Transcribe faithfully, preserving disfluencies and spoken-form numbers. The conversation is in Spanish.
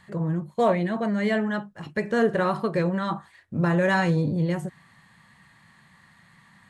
como en un hobby, ¿no? Cuando hay algún aspecto del trabajo que uno valora y, y le hace